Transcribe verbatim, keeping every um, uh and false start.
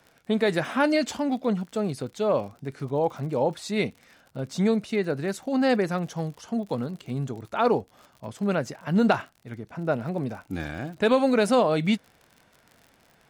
그러니까 이제 한일 청구권 협정이 있었죠. 근데 그거 관계없이 징용 피해자들의 손해배상 청구권은 개인적으로 따로 소멸하지 않는다. 이렇게 판단을 한 겁니다. 네. 대법원 그래서 미